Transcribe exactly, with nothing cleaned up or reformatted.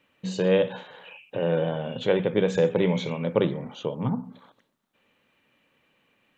se, eh, cercare di capire se è primo o se non è primo, insomma.